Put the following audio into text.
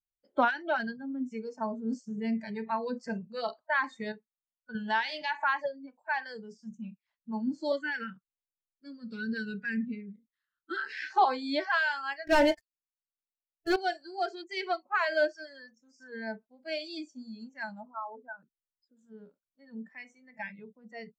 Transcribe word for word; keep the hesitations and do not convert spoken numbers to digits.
短短的那么几个小时的时间，感觉把我整个大学本来应该发生一些快乐的事情浓缩在了那么短短的半天里，啊，好遗憾啊！就感觉如果如果说这份快乐是就是不被疫情影响的话，我想就是那种开心的感觉会在